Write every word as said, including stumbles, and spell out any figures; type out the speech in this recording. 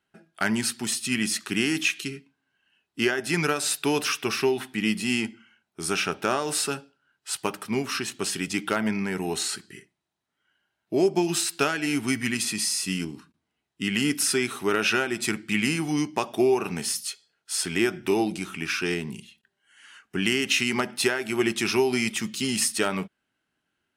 они спустились к речке, и один раз тот, что шел впереди, зашатался, споткнувшись посреди каменной россыпи. Оба устали и выбились из сил, и лица их выражали терпеливую покорность, след долгих лишений. Плечи им оттягивали тяжелые тюки, стянутые